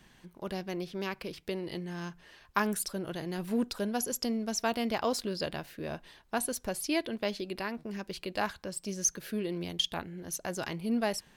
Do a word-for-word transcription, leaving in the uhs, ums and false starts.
Oder wenn ich merke, ich bin in einer Angst drin oder in einer Wut drin, was ist denn, was war denn der Auslöser dafür? Was ist passiert und welche Gedanken habe ich gedacht, dass dieses Gefühl in mir entstanden ist? Also ein Hinweis,